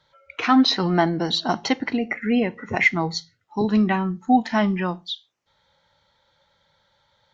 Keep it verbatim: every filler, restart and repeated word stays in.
Council members are typically career professionals holding down full-time jobs.